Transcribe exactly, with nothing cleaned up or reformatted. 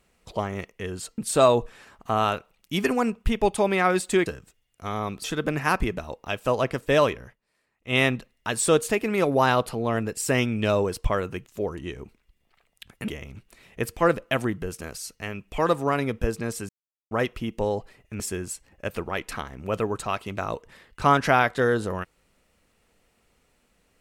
client is. And so uh, even when people told me I was too expensive, um, should have been happy about, I felt like a failure. And I, so it's taken me a while to learn that saying no is part of the for you game. It's part of every business. And part of running a business is right people and this is at the right time, whether we're talking about contractors or